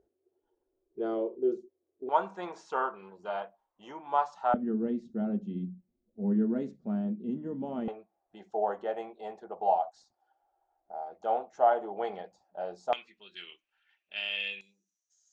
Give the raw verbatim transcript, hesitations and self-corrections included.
Now, there's one thing certain is that you must have your race strategy or your race plan in your mind before getting into the blocks. Uh, don't try to wing it, as some people do. And